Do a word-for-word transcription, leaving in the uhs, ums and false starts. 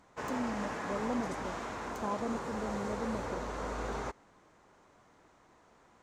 വെള്ളമെടുത്ത് സ്ഥാപനത്തിൻ്റെ നിലവിൽ